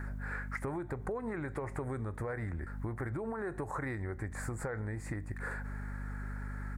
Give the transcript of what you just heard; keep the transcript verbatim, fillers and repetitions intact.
что вы-то поняли то, что вы натворили. Вы придумали эту хрень, вот эти социальные сети.